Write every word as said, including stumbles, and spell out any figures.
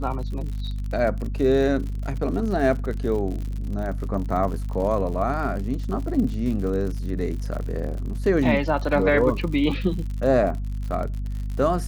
dá mais ou menos. É, porque, pelo menos na época que eu, né, frequentava a escola lá, a gente não aprendia inglês direito, sabe? É, não sei hoje. É, exato, era verbo to be. É, sabe? Então, assim,